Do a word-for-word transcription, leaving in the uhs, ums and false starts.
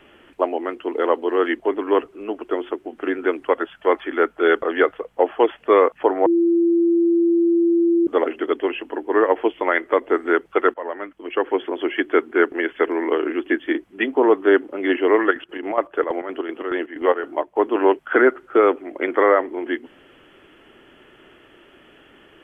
La momentul elaborării codurilor nu putem să cuprindem toate situațiile de viață. Au fost formulate de la judecători și procurori, au fost înaintate de către Parlament și au fost însușite de Ministerul Justiției. Dincolo de îngrijorările exprimate la momentul intrării în vigoare a codurilor, cred că intrarea în vigoare